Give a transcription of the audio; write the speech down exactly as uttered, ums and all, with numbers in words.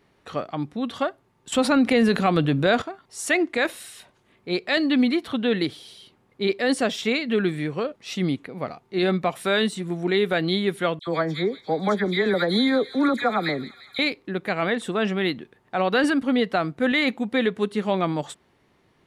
en poudre, soixante-quinze grammes de beurre, cinq œufs et un demi-litre de lait. Et un sachet de levure chimique, voilà. Et un parfum, si vous voulez, vanille, fleur d'oranger. Bon, moi, j'aime bien la vanille ou le caramel. Et le caramel, souvent, je mets les deux. Alors, dans un premier temps, pelez et coupez le potiron en morceaux.